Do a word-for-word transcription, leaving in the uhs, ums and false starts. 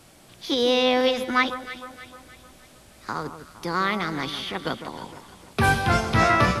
Here is my... Oh, darn on the sugar bowl.